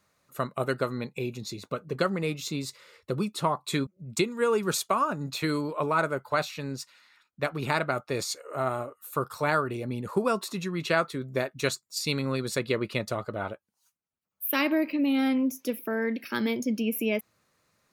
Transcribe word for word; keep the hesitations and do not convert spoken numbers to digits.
from other government agencies. But the government agencies that we talked to didn't really respond to a lot of the questions that we had about this uh, for clarity. I mean, who else did you reach out to that just seemingly was like, yeah, we can't talk about it? Cyber Command deferred comment to D C S.